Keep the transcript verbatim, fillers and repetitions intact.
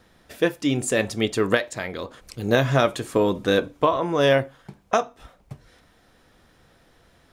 fifteen centimeter rectangle. I now have to fold the bottom layer up